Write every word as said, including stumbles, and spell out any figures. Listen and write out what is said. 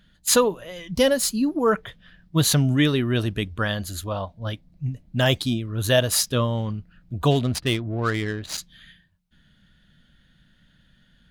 So, uh, Dennis, you work with some really, really big brands as well, like N- Nike, Rosetta Stone, Golden State Warriors.